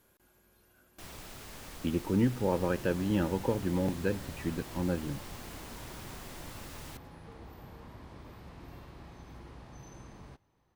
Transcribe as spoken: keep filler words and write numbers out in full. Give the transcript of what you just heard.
Il est connu pour avoir établi un record du monde d'altitude en avion.